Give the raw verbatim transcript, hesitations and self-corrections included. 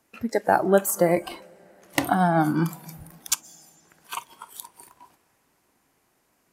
Picked up that lipstick. Um,